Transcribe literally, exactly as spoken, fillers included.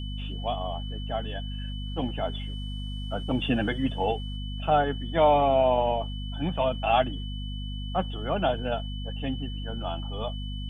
喜欢啊，在家里种下去啊，种起那个芋头，它比较很少打理，它主要呢是天气比较暖和，